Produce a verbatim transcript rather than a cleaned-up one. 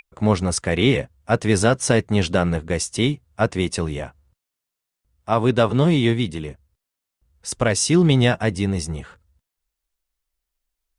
как можно скорее отвязаться от нежданных гостей, ответил я. А вы давно ее видели? Спросил меня один из них.